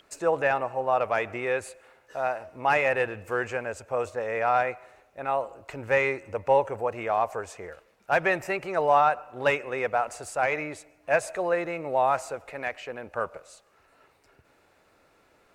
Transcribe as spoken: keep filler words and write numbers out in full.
Still down a whole lot of ideas, uh, my edited version as opposed to A I, and I'll convey the bulk of what he offers here. I've been thinking a lot lately about society's escalating loss of connection and purpose.